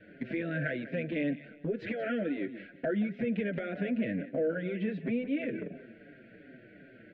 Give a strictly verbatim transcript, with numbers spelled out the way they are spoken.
you feeling, how you thinking, what's going on with you? Are you thinking about thinking, or are you just being you?